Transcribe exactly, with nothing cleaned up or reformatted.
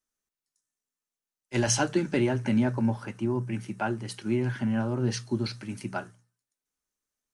El asalto imperial tenía como objetivo principal destruir el generador de escudos principal.